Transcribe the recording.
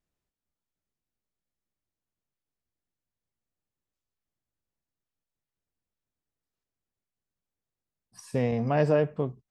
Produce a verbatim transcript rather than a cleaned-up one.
Sim, mas aí, pô,